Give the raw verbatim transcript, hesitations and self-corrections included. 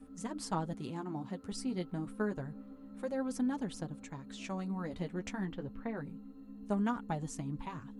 Zeb saw that the animal had proceeded no further, for there was another set of tracks showing where it had returned to the prairie, though not by the same path.